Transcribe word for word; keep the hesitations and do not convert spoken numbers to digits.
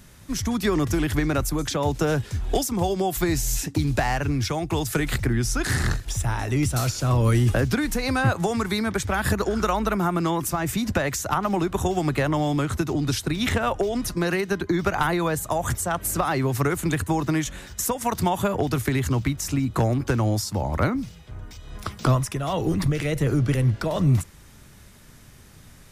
Im Studio natürlich, wie wir dazu zugeschaltet aus dem Homeoffice in Bern. Jean-Claude Frick, grüß dich. Salut Sascha, hoi. Äh, drei Themen, die wir wie immer besprechen. Unter anderem haben wir noch zwei Feedbacks auch noch mal bekommen, die wir gerne noch mal möchten unterstreichen. Und wir reden über i O S achtzehn Punkt zwei, das veröffentlicht worden ist. Sofort machen oder vielleicht noch ein bisschen Contenance wahren. Ganz genau. Und wir reden über einen ganz